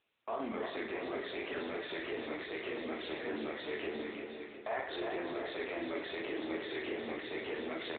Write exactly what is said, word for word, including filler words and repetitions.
Unmexican, Mexican, Mexican, Mexican, Mexican, Mexican, Mexican, Mexican, Mexican, Mexican, Mexican, Mexican, Mexican.